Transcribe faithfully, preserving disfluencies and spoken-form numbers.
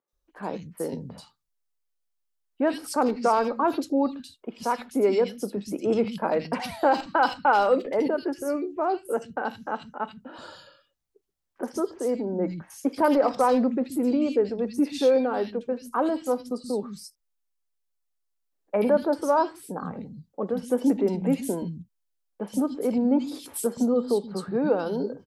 sind. Jetzt kann ich sagen, also gut, ich sag's dir jetzt so bis die Ewigkeit. Und ändert es irgendwas? Das nutzt eben nichts. Ich kann dir auch sagen, du bist die Liebe, du bist die Schönheit, du bist alles, was du suchst. Ändert das was? Nein. Und das ist das mit dem Wissen. Das nutzt eben nichts, das nur so zu hören,